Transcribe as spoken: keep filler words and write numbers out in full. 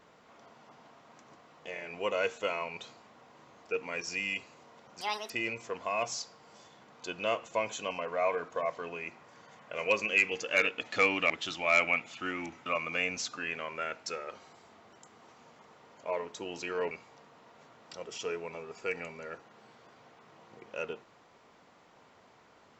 And what I found, that my Z eighteen from Haas did not function on my router properly, and I wasn't able to edit the code, which is why I went through it on the main screen on that uh, AutoTool Zero. I'll just show you one other thing on there. We edit.